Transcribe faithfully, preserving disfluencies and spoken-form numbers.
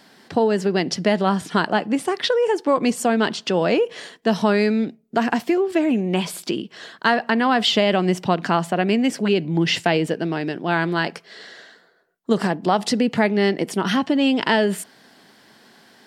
Paul, as we went to bed last night, like this actually has brought me so much joy. The home, like I feel very nesty. I, I know I've shared on this podcast that I'm in this weird mush phase at the moment where I'm like, look, I'd love to be pregnant. It's not happening as